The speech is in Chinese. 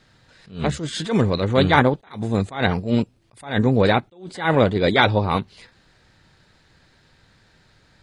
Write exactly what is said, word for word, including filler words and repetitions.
他说是这么说的，说亚洲大部分发展工发展中国家都加入了这个亚投行。